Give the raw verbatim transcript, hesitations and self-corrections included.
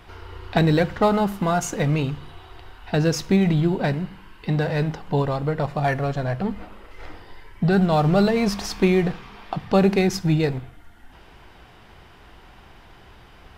An electron of mass me has a speed un in the nth Bohr orbit of a hydrogen atom. The normalized speed uppercase Vn